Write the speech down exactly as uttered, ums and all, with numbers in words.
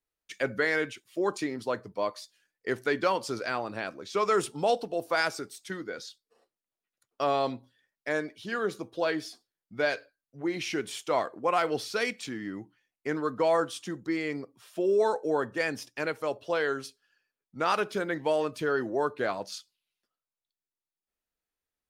advantage for teams like the Bucks if they don't, says Alan Hadley. So there's multiple facets to this. Um, and here is the place that we should start. What I will say to you in regards to being for or against N F L players not attending voluntary workouts,